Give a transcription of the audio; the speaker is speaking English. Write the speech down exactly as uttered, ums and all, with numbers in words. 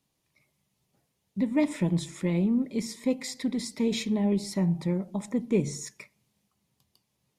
The reference frame is fixed to the stationary center of the disc.